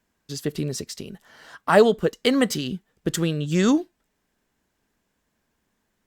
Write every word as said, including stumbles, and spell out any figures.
verses fifteen to sixteen. I will put enmity between you